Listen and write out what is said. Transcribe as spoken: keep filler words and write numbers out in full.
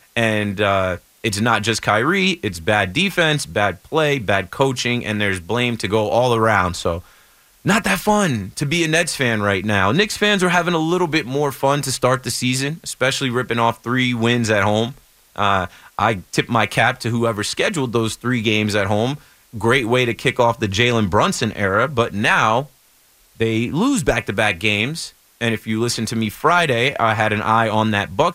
And uh, it's not just Kyrie. It's bad defense, bad play, bad coaching, and there's blame to go all around. So not that fun to be a Nets fan right now. Knicks fans are having a little bit more fun to start the season, especially ripping off three wins at home. Uh, I tip my cap to whoever scheduled those three games at home. Great way to kick off the Jalen Brunson era, but now they lose back-to-back games. And if you listen to me Friday, I had an eye on that Bucks